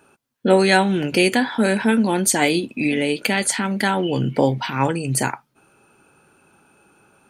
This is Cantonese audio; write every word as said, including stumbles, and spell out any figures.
老友唔記得去香港仔漁利街參加緩步跑練習